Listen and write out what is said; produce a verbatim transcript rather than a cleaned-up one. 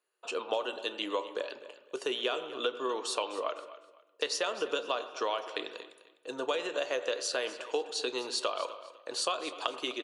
a modern indie rock band with a young liberal songwriter. They sound a bit like Dry Cleaning in the way that they have that same talk singing style and slightly punky